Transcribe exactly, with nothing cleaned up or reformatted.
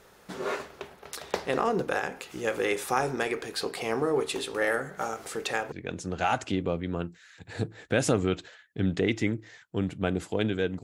And on the back, you have a five megapixel camera, which is rare uh, for tablets. Die ganzen Ratgeber, wie man besser wird im Dating. Und meine Freunde werden